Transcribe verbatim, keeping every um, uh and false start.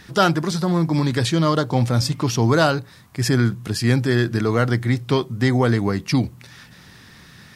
Por eso estamos en comunicación ahora con Francisco Sobral, que es el presidente del Hogar de Cristo de Gualeguaychú.